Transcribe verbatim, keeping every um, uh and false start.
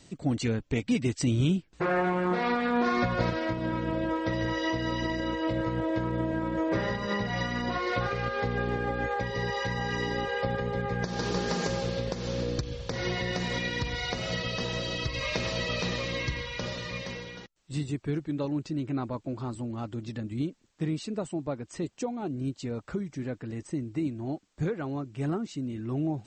kon je peki de tsin Jiji Peru Pindalung Tini Kanaba Kong Hanzong A Dojidandui, Trishinda Sombaga Tse Chonga Nicha Kuyura Galetsin Dino, Perawa Gelanshini Longo,